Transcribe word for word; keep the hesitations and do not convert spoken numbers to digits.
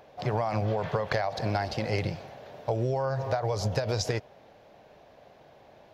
Iran war broke out in nineteen eighty, a war that was devastating.